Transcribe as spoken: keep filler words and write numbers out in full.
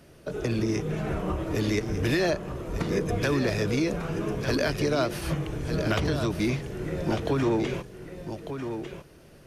اللي اللي بناء الدولة هذه الاعتراف نعتز به ونقولوا ونقولوا